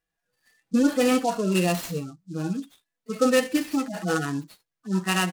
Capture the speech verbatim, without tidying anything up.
No tenen cap obligació, doncs, de convertir-se en catalans, encara